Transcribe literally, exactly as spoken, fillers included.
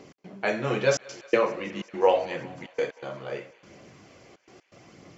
I don't know it just felt really wrong and weird. I'm like